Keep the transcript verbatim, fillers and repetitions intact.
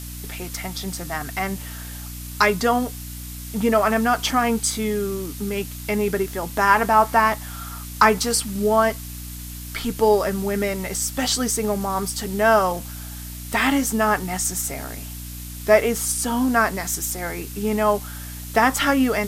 pay attention to them. And I don't, you know, and I'm not trying to make anybody feel bad about that. I just want people and women, especially single moms, to know that is not necessary. That is so not necessary. You know, that's how you end